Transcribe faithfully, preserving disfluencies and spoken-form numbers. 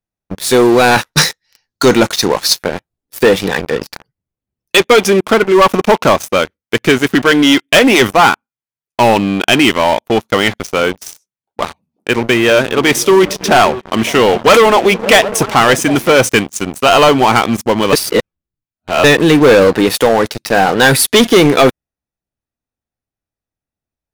So, uh, good luck to us for thirty-nine days' time. It bodes incredibly well for the podcast, though, because if we bring you any of that on any of our forthcoming episodes, well, it'll be uh, it'll be a story to tell, I'm sure. Whether or not we get to Paris in the first instance, let alone what happens when we're there. It uh, certainly will be a story to tell. Now, speaking of